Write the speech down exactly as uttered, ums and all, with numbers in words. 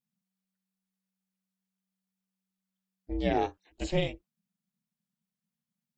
Yeah. See,